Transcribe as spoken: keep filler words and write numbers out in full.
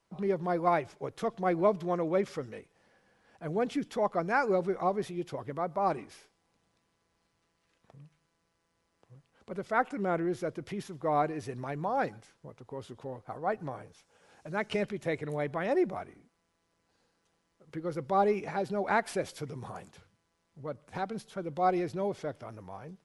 me of my life or took my loved one away from me. And once you talk on that level, obviously you're talking about bodies. But the fact of the matter is that the peace of God is in my mind, what the Course would call our right minds. And that can't be taken away by anybody, because the body has no access to the mind. What happens to the body has no effect on the mind.